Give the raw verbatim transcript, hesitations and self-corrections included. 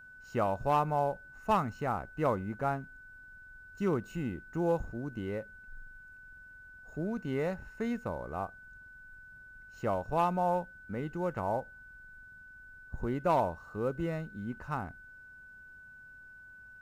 小花猫放下钓鱼竿，就去捉蝴蝶。蝴蝶飞走了，小花猫没捉着。回到河边一看，